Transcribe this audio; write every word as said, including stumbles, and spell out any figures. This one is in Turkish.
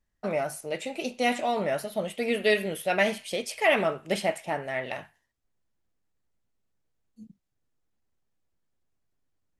Olmuyor aslında. Çünkü ihtiyaç olmuyorsa sonuçta yüzde yüzün üstüne ben hiçbir şey çıkaramam dış etkenlerle.